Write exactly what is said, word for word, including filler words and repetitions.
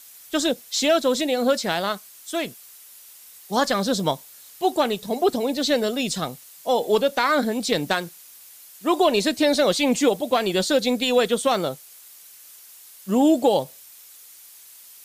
就是邪恶轴心联合起来啦。所以我要讲的是什么？不管你同不同意这些人的立场，哦，我的答案很简单。如果你是天生有兴趣，我不管你的社经地位就算了。如果